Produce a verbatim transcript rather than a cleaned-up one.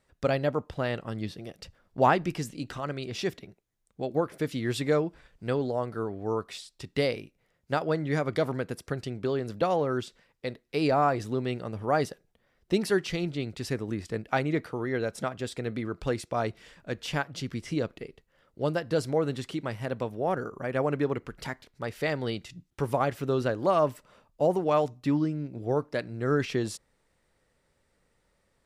but I never plan on using it. Why? Because the economy is shifting. What worked fifty years ago no longer works today. Not when you have a government that's printing billions of dollars and A I is looming on the horizon. Things are changing, to say the least, and I need a career that's not just going to be replaced by a Chat G P T update. One that does more than just keep my head above water, right? I want to be able to protect my family, to provide for those I love, all the while doing work that nourishes